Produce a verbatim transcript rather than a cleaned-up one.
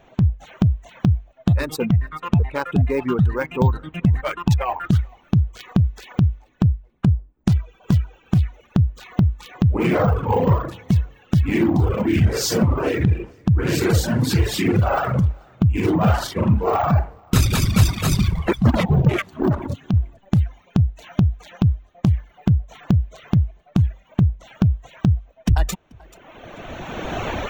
Ensign, the captain gave you a direct order. Good talk. We are the Borg. You will be assimilated. Resistance is futile. You must comply.